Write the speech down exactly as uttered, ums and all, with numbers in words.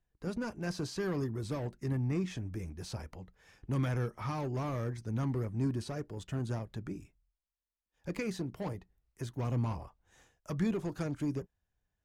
does not necessarily result in a nation being discipled, no matter how large the number of new disciples turns out to be. A case in point is Guatemala, a beautiful country that